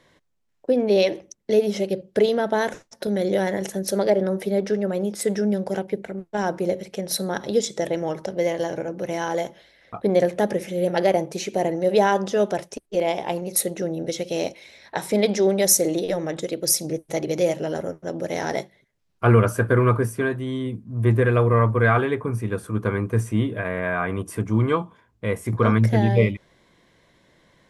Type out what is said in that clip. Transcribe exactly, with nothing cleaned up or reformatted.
Quindi lei dice che prima parto meglio è, nel senso magari non fine giugno, ma inizio giugno è ancora più probabile, perché insomma io ci terrei molto a vedere l'aurora boreale, quindi in realtà preferirei magari anticipare il mio viaggio, partire a inizio giugno invece che a fine giugno, se lì ho maggiori possibilità di vederla l'aurora boreale. Allora, se per una questione di vedere l'aurora boreale, le consiglio assolutamente sì, è a inizio giugno, è Ok, sicuramente lì